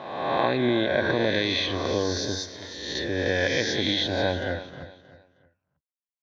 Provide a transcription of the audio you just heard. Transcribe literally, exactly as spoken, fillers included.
Any accommodation closest to the exhibition center?